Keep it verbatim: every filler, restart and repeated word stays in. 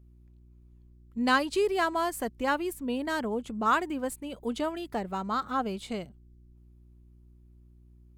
નાઇજીરિયામાં સત્તાવીસ મેના રોજ બાળ દિવસની ઉજવણી કરવામાં આવે છે.